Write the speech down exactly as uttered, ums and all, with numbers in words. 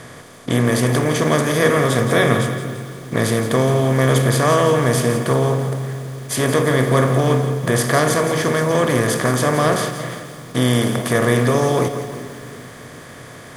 y me siento mucho más ligero en los entrenos, me siento menos pesado, me siento, siento que mi cuerpo descansa mucho mejor y descansa más y que rindo